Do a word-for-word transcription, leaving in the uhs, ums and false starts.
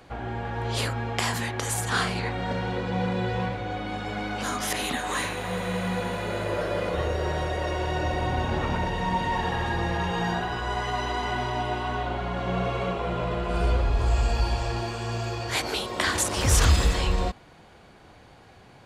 you ever desire will fade away. Let me ask you something.